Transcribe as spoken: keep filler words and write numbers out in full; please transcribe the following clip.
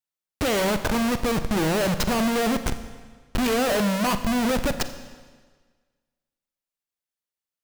Dare come with me here and tell me of it? Here and mock me with it?